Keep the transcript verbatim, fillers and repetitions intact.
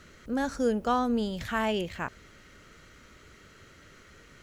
เมื่อคืนก็มีไข้ค่ะ